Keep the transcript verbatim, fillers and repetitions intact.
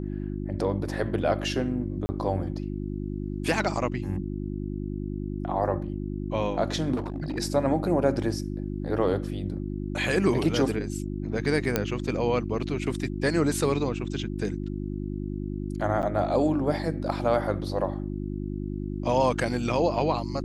انت قلت بتحب الاكشن بكوميدي. في حاجه عربي. مم. عربي اه اكشن بكوميدي. استنى، ممكن ولاد رزق، ايه رأيك فيه ده؟ حلو اكيد ولاد شفت. رزق ده كده كده شفت الاول برضه، شفت التاني ولسه برضه ما شفتش التالت. انا انا اول واحد احلى واحد بصراحة. اه كان اللي هو هو عامه